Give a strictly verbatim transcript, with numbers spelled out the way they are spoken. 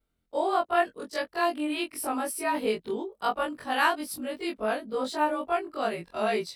ओ अपन उचक्कागिरीक समस्या हेतु अपन खराब स्मृति पर दोषारोपण करैत अछि।